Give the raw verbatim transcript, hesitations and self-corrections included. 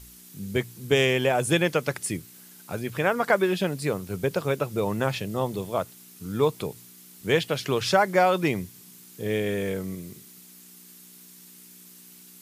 בלאזן את התקציב. אז מבחינת מכבי ראשון לציון, ובטח ובטח בעונה של נועם דוברת, לא טוב. ויש לה שלושה גארדים,